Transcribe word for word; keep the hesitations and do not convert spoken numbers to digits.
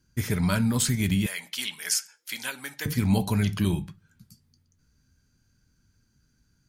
que Germán no seguiría en Quilmes, finalmente firmó con el club.